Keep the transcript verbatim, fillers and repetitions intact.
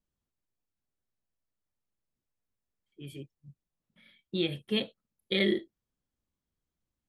Sí, sí. Y es que él